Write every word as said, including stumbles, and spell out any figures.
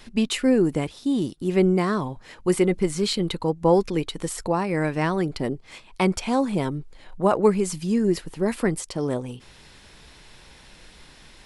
be true that he, even now, was in a position to go boldly to the Squire of Allington and tell him what were his views with reference to Lily.